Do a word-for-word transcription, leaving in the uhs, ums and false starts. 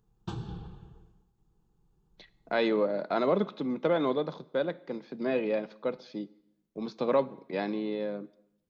ايوه، انا برضو كنت متابع الموضوع ده، خد بالك كان في دماغي يعني، فكرت فيه ومستغربه يعني.